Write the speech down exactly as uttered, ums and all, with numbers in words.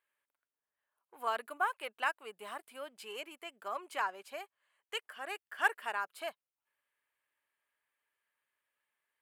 વર્ગમાં કેટલાક વિદ્યાર્થીઓ જે રીતે ગમ ચાવે છે તે ખરેખર ખરાબ છે.